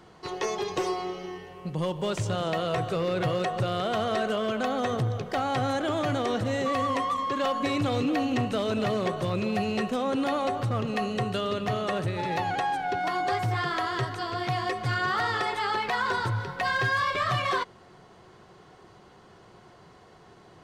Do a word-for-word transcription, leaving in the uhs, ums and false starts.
भवसागर तारण कारण हे रवि नंदन बंधन खंडन हे